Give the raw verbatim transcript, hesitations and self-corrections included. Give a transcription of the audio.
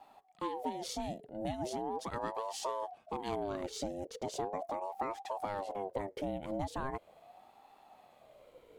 A V C Musings of A V C in N Y C. It's December thirty-first, two thousand thirteen, and this article